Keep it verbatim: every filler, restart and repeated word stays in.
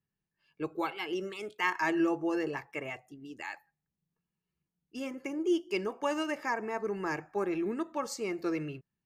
lo cual alimenta al lobo de la creatividad. Y entendí que no puedo dejarme abrumar por el uno por ciento de mi